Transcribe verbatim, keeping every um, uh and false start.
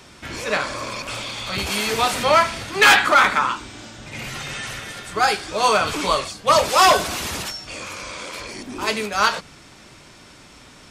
Sit down. Oh, you, you want some more? Nutcracker! That's right. Whoa, that was close. Whoa, whoa! I do not